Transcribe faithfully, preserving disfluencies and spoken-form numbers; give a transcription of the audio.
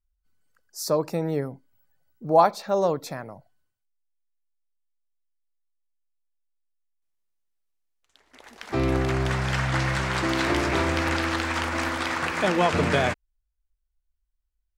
So can you. Watch Hello Channel. And welcome back.